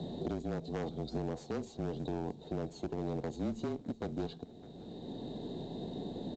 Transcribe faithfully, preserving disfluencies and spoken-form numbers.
признать важную взаимосвязь между финансированием развития и поддержкой.